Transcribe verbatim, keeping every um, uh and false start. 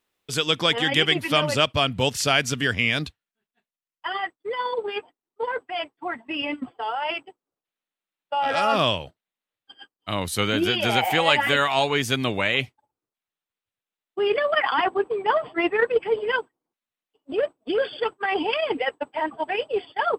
Does it look like and you're I giving thumbs up on both sides of your hand? Uh, no, it's more bent towards the inside. But, um, oh. Oh, so does, yeah, it, does it feel like they're I, always in the way? Well, you know what? I wouldn't know, Freebeer, because, you know, you you shook my hand at the Pennsylvania show.